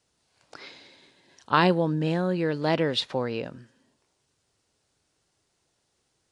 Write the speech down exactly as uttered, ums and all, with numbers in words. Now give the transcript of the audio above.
I will mail your letters for you.